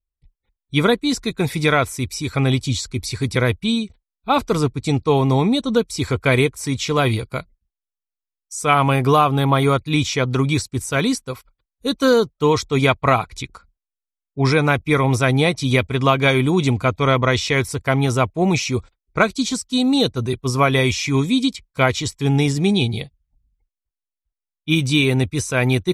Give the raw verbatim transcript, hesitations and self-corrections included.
Европейской конфедерации психоаналитической психотерапии, автор запатентованного метода психокоррекции человека. Самое главное мое отличие от других специалистов – это то, что я практик. Уже на первом занятии я предлагаю людям, которые обращаются ко мне за помощью, практические методы, позволяющие увидеть качественные изменения. Идея написания этой